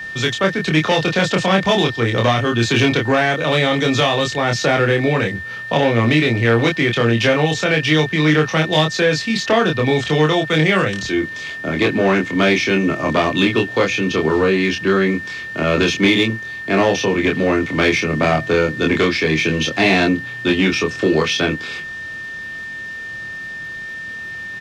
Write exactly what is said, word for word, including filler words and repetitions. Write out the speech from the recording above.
is expected to be called to testify publicly about her decision to grab Elian Gonzalez last Saturday morning. Following a meeting here with the Attorney General, Senate G O P leader Trent Lott says he started the move toward open hearings. To uh, get more information about legal questions that were raised during uh, this meeting, and also to get more information about the, the negotiations and the use of force. And